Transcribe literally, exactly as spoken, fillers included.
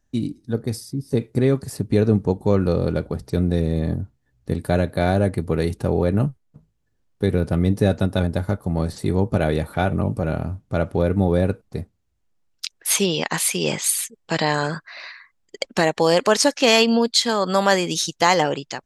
Y lo que sí se, creo que se pierde un poco lo- la cuestión de, del cara a cara, que por ahí está bueno, pero también te da tantas ventajas como decís vos para viajar, ¿no? Para, para poder moverte. Sí, así es. Para, para poder, por eso es que hay mucho nómade digital ahorita.